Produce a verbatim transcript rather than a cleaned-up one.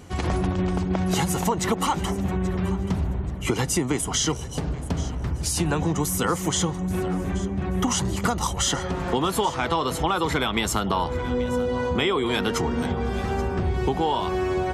严子凤，你这个叛徒！原来晋卫所失火，西南公主死而复生，都是你干的好事。我们做海盗的从来都是两面三刀，没有永远的主人。不过。